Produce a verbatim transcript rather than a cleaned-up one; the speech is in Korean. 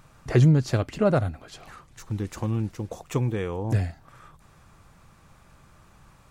대중매체가 필요하다라는 거죠. 근데 저는 좀 걱정돼요. 네.